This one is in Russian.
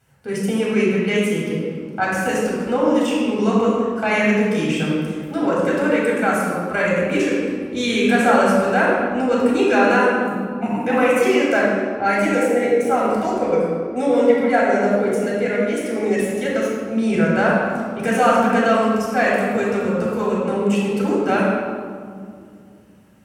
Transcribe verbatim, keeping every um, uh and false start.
то есть теневые библиотеки, Access to Knowledge Global Higher Education, ну вот, которые как раз вот про это пишут. И казалось бы, да, ну вот книга, она, эм ай ти это один из самых топовых, ну он регулярно находится на первом месте университетов мира, да, и казалось бы, когда он выпускает какой-то вот такой вот научный труд, да,